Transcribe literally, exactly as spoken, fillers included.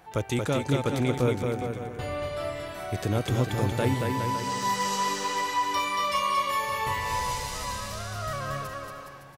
पति का अपनी पत्नी पर इतना तो हक बनता ही।